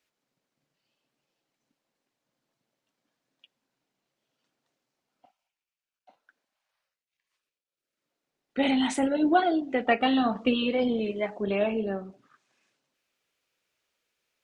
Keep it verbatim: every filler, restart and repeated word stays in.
Pero en la selva igual te atacan los tigres y las culebras y los...